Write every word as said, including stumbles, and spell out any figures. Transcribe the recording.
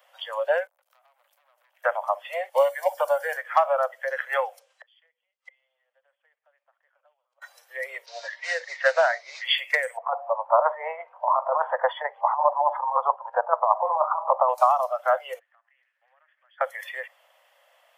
الجولات ثلاثة وخمسين. وبمقتضى ذلك حضر بتاريخ اليوم لسماعه في الشكاية المقدمة من طرفه، وقد تمسك الشيخ محمد منصور مرزوق بتتبع كل ما خطط وتعرض فعليا السياسي